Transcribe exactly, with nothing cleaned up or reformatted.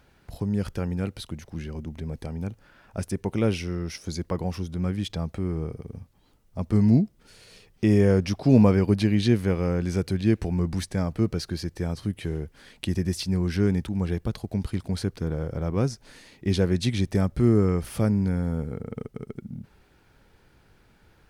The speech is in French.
première terminale, parce que du coup j'ai redoublé ma terminale. À cette époque-là, je, je faisais pas grand-chose de ma vie, j'étais un peu, euh, un peu mou. Et euh, du coup, on m'avait redirigé vers euh, les ateliers pour me booster un peu, parce que c'était un truc euh, qui était destiné aux jeunes et tout. Moi, j'avais pas trop compris le concept à la, à la base. Et j'avais dit que j'étais un peu euh, fan... Euh,